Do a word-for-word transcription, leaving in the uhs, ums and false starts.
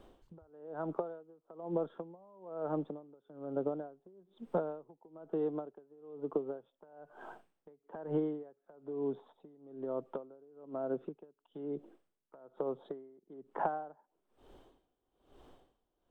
بله همکار عزیز، سلام بر شما و همچنان به شنوندگان عزیز. حکومت مرکزی روز گذشته یک طرح صد و سی میلیارد دلاری را معرفی کرد که بر اساس این طرح